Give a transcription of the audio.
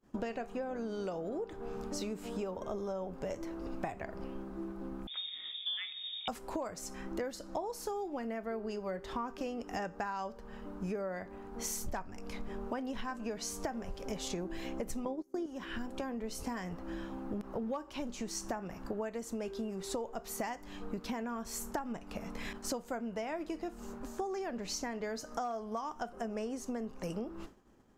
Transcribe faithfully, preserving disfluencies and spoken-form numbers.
bit of your load so you feel a little bit better. Of course, there's also whenever we were talking about your stomach. When you have your stomach issue, it's mostly you have to understand what can't you stomach, what is making you so upset you cannot stomach it. So from there you can fully understand there's a lot of amazement thing